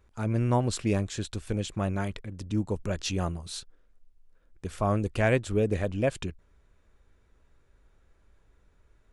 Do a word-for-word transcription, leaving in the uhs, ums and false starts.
I'm enormously anxious to finish my night at the Duke of Bracciano's. They found the carriage where they had left it.